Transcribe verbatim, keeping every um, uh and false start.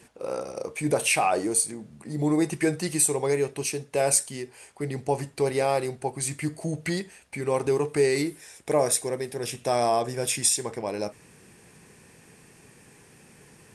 eh, più d'acciaio. I monumenti più antichi sono magari ottocenteschi, quindi un po' vittoriani, un po' così più cupi, più nord europei, però è sicuramente una città vivacissima che vale la